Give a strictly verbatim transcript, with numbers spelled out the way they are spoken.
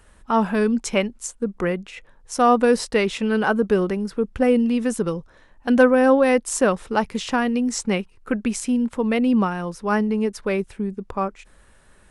Our home tents, the bridge, Salvo station and other buildings were plainly visible, and the railway itself, like a shining snake, could be seen for many miles winding its way through the parched.